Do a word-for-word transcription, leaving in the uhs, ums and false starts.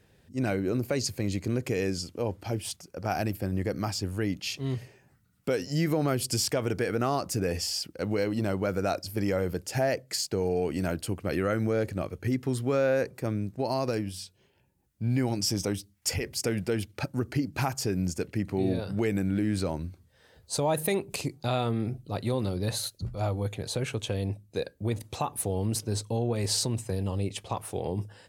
you know, on the face of things, you can look at it as, oh, post about anything and you get massive reach. Mm. But you've almost discovered a bit of an art to this, where, you know, whether that's video over text or, you know, talking about your own work and other people's work. Um, what are those nuances, those tips, those those p- repeat patterns that people yeah. win and lose on? So I think, um, like you'll know this, uh, working at Social Chain, that with platforms, there's always something on each platform